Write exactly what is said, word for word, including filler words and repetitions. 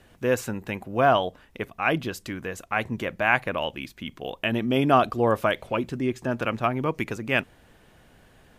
this and think, well, if I just do this, I can get back at all these people. And it may not glorify it quite to the extent that I'm talking about, because again,